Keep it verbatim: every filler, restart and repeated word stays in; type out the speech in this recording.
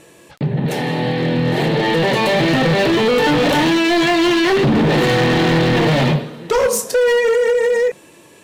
Dusty!